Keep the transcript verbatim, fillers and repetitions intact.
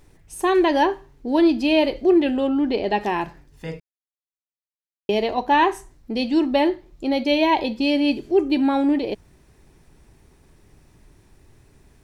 Sandaga woni jeere ɓurde lollude e Dakar. Jeere Okas nde Diourbel ina jeeya e jeereji ɓurɗi mawnude e